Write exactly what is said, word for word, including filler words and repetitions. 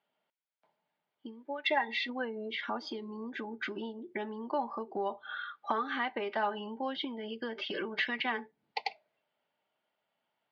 宁波站是位于朝鲜民主主义人民共和国黄海北道宁波郡的一个铁路车站。